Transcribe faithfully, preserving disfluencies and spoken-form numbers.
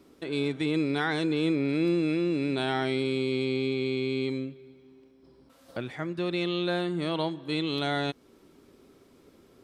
إذن عن النعيم الحمد لله رب العالمين